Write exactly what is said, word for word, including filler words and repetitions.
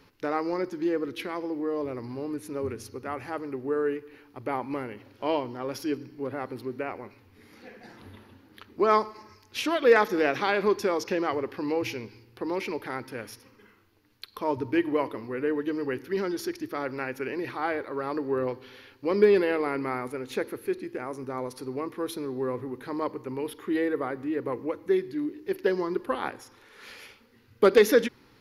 that I wanted to be able to travel the world at a moment's notice without having to worry about money. Oh, now let's see if, what happens with that one. Well, shortly after that, Hyatt Hotels came out with a promotion, promotional contest called The Big Welcome, where they were giving away three hundred sixty-five nights at any Hyatt around the world, one million airline miles, and a check for fifty thousand dollars to the one person in the world who would come up with the most creative idea about what they'd do if they won the prize. But they said,